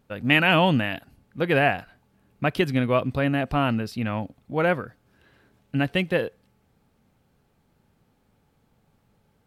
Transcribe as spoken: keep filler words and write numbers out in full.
Like, man, I own that. Look at that. My kid's going to go out and play in that pond, this, you know, whatever. And I think that